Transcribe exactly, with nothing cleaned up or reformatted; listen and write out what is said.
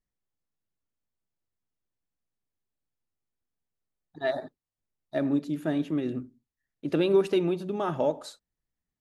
É, é muito diferente mesmo. E também gostei muito do Marrocos.